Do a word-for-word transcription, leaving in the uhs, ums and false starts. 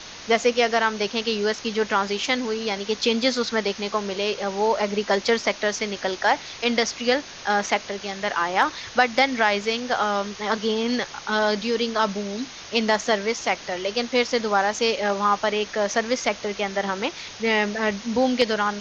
जैसे कि अगर हम देखें कि यूएस की जो ट्रांजिशन हुई यानी कि चेंजेस उसमें देखने को मिले, वो एग्रीकल्चर सेक्टर से निकलकर इंडस्ट्रियल सेक्टर के अंदर आया, but then rising again during a boom in the service sector. लेकिन फिर से दोबारा से uh, वहाँ पर एक सर्विस सेक्टर के अंदर हमें बूम uh, के दौरान